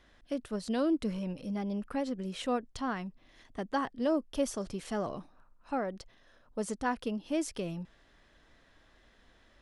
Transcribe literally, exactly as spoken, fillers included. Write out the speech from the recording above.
It was known to him in an incredibly short time that that low Kisselty fellow, Hurd, was attacking his game.